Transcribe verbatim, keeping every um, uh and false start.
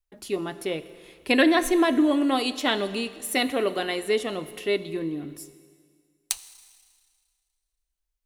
tiyo matek. Kendo nyasi maduong'no ichano gi Central Organization of Trade Unions.